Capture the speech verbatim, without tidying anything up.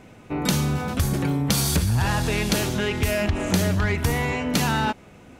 Happiness forgets everything.